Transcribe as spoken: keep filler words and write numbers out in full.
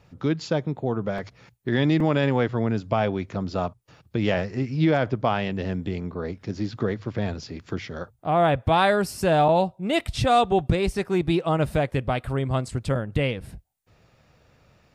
good second quarterback. You're going to need one anyway for when his bye week comes up. But yeah, you have to buy into him being great because he's great for fantasy for sure. All right, buy or sell. Nick Chubb will basically be unaffected by Kareem Hunt's return. Dave.